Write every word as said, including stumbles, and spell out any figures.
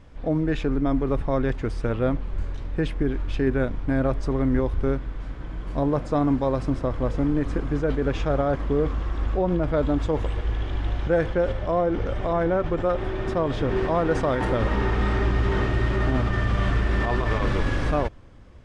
on beş ildir mən burada fəaliyyət göstərirəm. Heç bir şeydə narahatçılığım yoxdur. Allah canın balasını saxlasın. Bizə belə şərait bu. on nəfərdən çox rəhbər ailə, ailə burada çalışır. Ailə sahibləri. Allah razı olsun. Sağ ol.